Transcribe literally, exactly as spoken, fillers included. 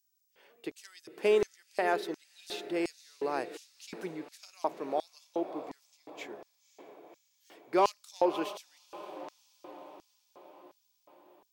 to carry the pain of your past into each day of your life, keeping you cut off from all the hope of your future. God calls us to